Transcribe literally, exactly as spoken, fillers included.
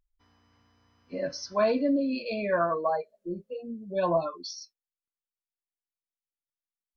if swayed in the air like weeping willows.